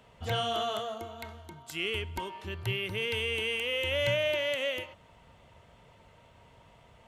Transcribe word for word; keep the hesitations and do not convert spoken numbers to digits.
जा जे भुख दे